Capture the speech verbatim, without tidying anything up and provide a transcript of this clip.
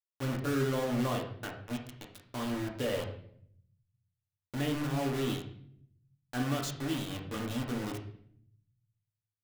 one very long night that week final day. Men are weak, and must grieve when even with